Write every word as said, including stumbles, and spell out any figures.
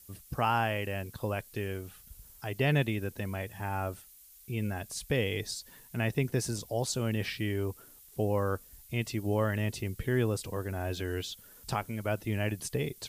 pride and collective identity that they might have in that space. And I think this is also an issue for anti-war and anti-imperialist organizers talking about the United States,